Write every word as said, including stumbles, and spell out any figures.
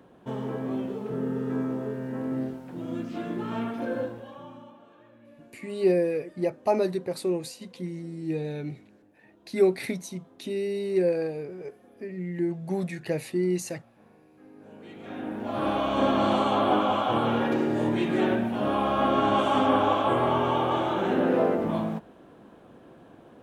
Puis, heu, il y a pas mal de personnes aussi qui, hem, qui ont critiqué, heu, le goût du café, sa